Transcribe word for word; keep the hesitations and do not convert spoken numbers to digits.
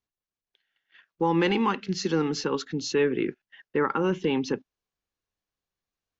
While many might consider themselves conservative, there are other themes that